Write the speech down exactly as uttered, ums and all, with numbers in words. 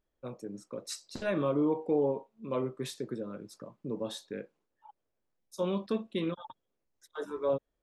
なんていうんですか、ちっちゃい丸をこう丸くしていくじゃないですか、伸ばして。その時のサイズが